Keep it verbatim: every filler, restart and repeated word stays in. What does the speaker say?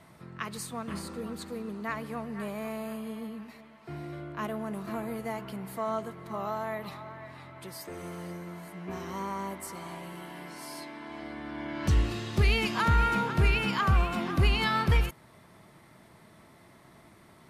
I just wanna scream, screaming out your name. I don't want a heart that can fall apart. Just live my days. We are, we are, we are the